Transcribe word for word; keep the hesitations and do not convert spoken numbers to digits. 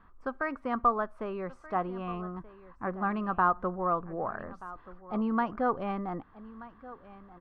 So for example, let's say you're so studying example, let's say you're or studying learning about the world wars, the wars and you might go in and, and you might go in and